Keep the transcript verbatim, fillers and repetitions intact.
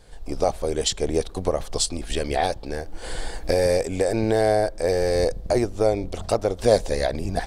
إضافة إلى إشكاليات كبرى في تصنيف جامعاتنا، لأن أيضا بالقدر ذاته يعني نحن